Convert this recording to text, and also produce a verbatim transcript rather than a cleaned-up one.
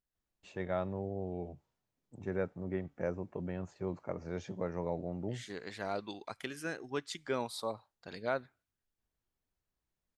Chegar no direto no Game Pass, eu tô bem ansioso, cara. Você já chegou a jogar algum Doom? Já, já do, aqueles, né, o antigão só, tá ligado?